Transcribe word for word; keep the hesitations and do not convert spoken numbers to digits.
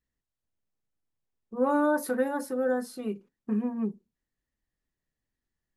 うわあ、それは素晴らしい。うん。